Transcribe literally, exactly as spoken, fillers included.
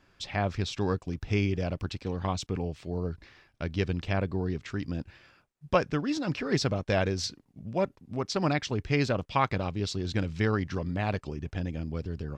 have historically paid at a particular hospital for a given category of treatment. But the reason I'm curious about that is what, what someone actually pays out of pocket obviously is going to vary dramatically depending on whether they're